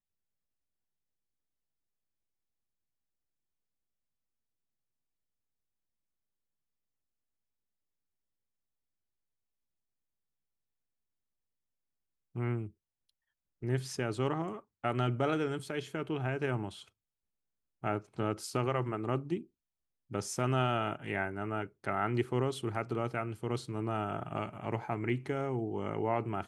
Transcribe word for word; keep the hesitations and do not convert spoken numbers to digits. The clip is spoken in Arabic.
امم نفسي ازورها. انا البلد اللي نفسي اعيش فيها طول حياتي هي مصر. هت- هتستغرب من ردي، بس انا يعني انا كان عندي فرص ولحد دلوقتي عندي فرص ان انا أ- اروح امريكا و- واقعد مع